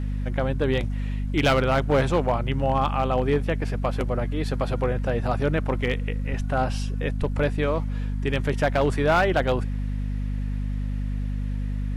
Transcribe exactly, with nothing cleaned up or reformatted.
francamente bien. Y la verdad, pues eso, pues animo a, a la audiencia que se pase por aquí, se pase por estas instalaciones, porque estas estos precios tienen fecha de caducidad y la caducidad